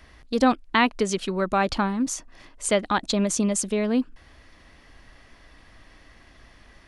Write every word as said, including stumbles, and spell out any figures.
"You don't act as if you were by times," said Aunt Jamesina severely.